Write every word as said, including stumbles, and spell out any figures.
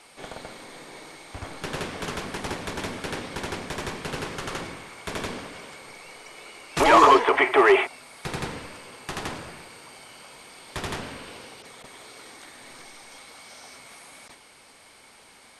We are close to victory.